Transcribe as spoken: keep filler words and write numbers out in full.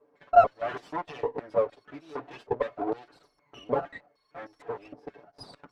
Uh, while the future is also pretty just about the works, luck, and coincidence.